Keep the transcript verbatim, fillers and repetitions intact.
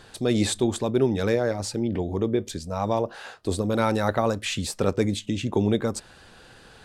jsme jistou slabinu měli a já jsem ji dlouhodobě přiznával, to znamená nějaká lepší, strategičtější komunikace.